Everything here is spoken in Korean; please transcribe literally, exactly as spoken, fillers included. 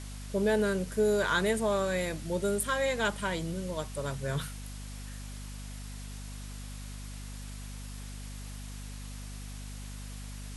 보면은 그 안에서의 모든 사회가 다 있는 것 같더라고요.